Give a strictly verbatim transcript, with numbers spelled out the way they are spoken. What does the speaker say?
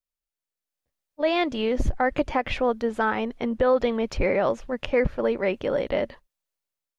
Land use, architectural design, and building materials were carefully regulated.